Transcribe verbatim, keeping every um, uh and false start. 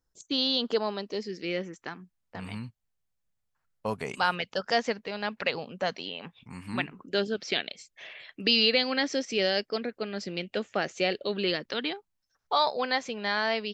Sí, ¿en qué momento de sus vidas están también? Ujú. Ok. Va, me toca hacerte una pregunta a ti. Ujú. Bueno, dos opciones. ¿Vivir en una sociedad con reconocimiento facial obligatorio o una asignada de